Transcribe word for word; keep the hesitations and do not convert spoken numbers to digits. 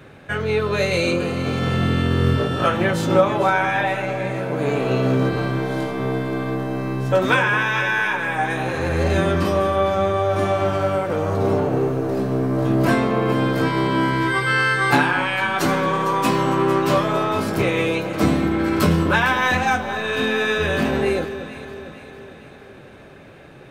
Carry me away on your snow white wings for my immortal. I've almost gained my